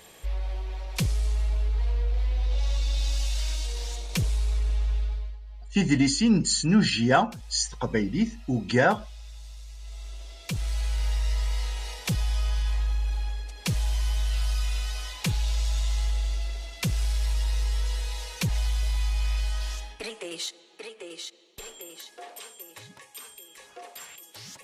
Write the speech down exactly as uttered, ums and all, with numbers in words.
Tidlisin n tesnujya s teqbaylit ugaɣ British, British, British.